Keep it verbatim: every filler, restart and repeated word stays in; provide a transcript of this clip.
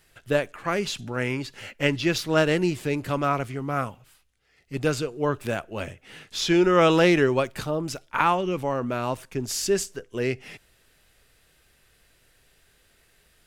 that Christ brings and just let anything come out of your mouth. It doesn't work that way. Sooner or later, what comes out of our mouth consistently